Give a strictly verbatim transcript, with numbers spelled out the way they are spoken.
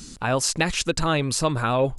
I'll snatch the time somehow.